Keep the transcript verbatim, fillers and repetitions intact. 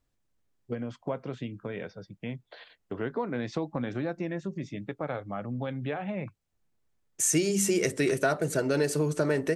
buenos cuatro o cinco días. Así que yo creo que con eso, con eso ya tiene suficiente para armar un buen viaje. Sí, sí, estoy, estaba pensando en eso justamente